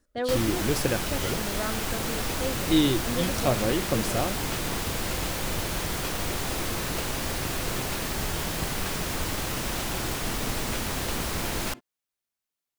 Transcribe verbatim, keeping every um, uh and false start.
qui est le salaire qu'il veut. Et il travaille comme ça.